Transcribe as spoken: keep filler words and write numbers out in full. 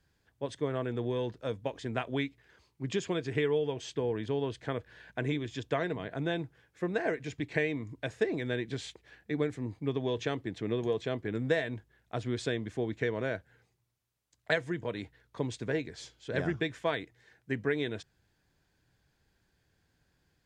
what's going on in the world of boxing that week. We just wanted to hear all those stories, all those kind of, and he was just dynamite. And then from there, it just became a thing. And then it just, it went from another world champion to another world champion. And then, as we were saying before we came on air, everybody comes to Vegas. So every yeah. big fight, they bring in a